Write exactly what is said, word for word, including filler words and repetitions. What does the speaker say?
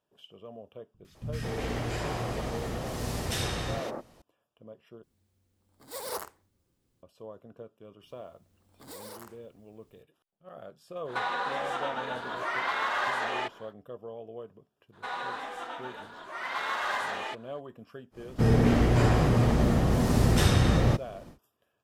Because I'm going to take this table to make sure so I can cut the other side. So we're going to do that and we'll look at it. Alright, so now I've got another so I can cover all the way to, to the bridges. Uh, so now we can treat this side.